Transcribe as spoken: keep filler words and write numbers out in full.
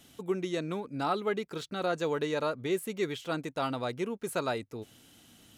ಗುಂಡಿಯನ್ನು ನಾಲ್ವಡಿ ಕೃಷ್ಣರಾಜ ಒಡೆಯರ ಬೇಸಿಗೆ ವಿಶ್ರಾಂತಿ ತಾಣವಾಗಿ ರೂಪಿಸಲಾಯಿತು.